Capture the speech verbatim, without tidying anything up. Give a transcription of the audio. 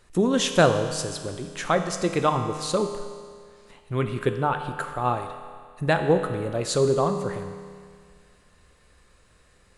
Foolish fellow, says Wendy, tried to stick it on with soap. And when he could not, he cried, and that woke me, and I sewed it on for him.